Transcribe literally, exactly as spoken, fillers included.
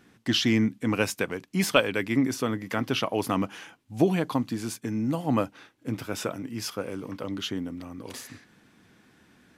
geschehen im Rest der Welt. Israel dagegen ist so eine gigantische Ausnahme. Woher kommt dieses enorme Interesse an Israel und am Geschehen im Nahen Osten?